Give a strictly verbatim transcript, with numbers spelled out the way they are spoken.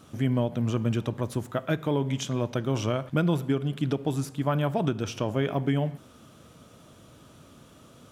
Mówimy o tym, że będzie to placówka ekologiczna, dlatego że będą zbiorniki do pozyskiwania wody deszczowej, aby ją